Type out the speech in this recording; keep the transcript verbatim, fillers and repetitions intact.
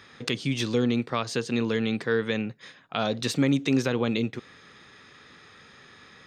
like a huge learning process and a learning curve, and uh, just many things that went into